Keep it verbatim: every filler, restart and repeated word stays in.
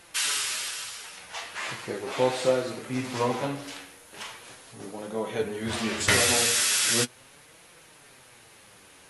Okay, with both sides of the bead broken, we want to go ahead and use the external.